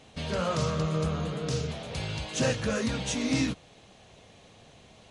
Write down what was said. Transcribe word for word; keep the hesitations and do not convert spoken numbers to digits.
Čekajući